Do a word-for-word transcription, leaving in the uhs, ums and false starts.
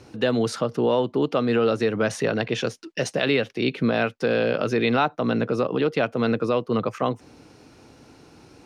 demózható autót, amiről azért beszélnek, és ezt, ezt elérték, mert azért én láttam ennek, az, vagy ott jártam ennek az autónak a Frankfurt